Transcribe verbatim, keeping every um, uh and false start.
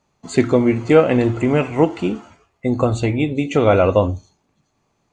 Se convirtió en el primer rookie en conseguir dicho galardón.